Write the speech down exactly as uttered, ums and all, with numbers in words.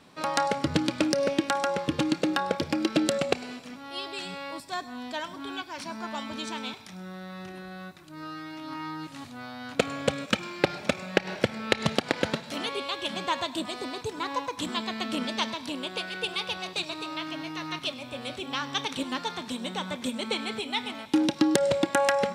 ये भी उस्ताद करामुतुल्लाह खान साहब का कॉम्पोजिशन है। घिने तिन्ना घिने ताता घिने तिन्ने तिन्ना कता घिना कता घिने ताता घिने तिन्ने तिन्ना घिने तिन्ने तिन्ना घिने ताता घिने तिन्ने तिन्ना कता घिना कता घिने ताता घिने तिन्ने तिन्ना घिने